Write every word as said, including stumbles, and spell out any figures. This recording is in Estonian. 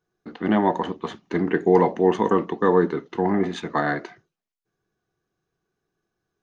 et Venemaa kasutas septembri Koola poolsaarel tugevaid elektroonilisi segajaid.